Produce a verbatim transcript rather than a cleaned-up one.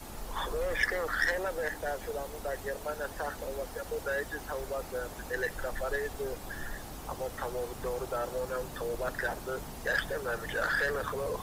יש חיל המחקר שלנו בגרמניה סخت آوردیم و در اینجا صحبت الکترافرید و اما تمام دور درمان هم صحبت کرده گشتم نمیشه خیلی خوب